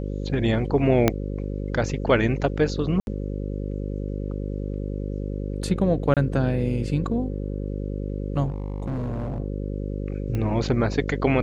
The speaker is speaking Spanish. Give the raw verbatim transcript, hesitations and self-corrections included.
Serían como casi cuarenta pesos, ¿no? Sí, como cuarenta y cinco. No, como... No, se me hace que como